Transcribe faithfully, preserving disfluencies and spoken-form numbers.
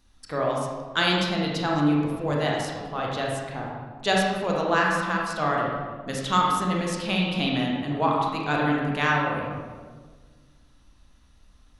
Girls, I intended telling you before this, replied Jessica. Just before the last half started, Miss Thompson and Miss Kane came in and walked to the other end of the gallery.